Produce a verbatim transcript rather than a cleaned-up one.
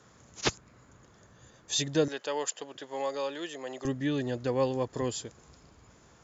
всегда для того чтобы ты помогал людям а не грубил и не отдавала вопросы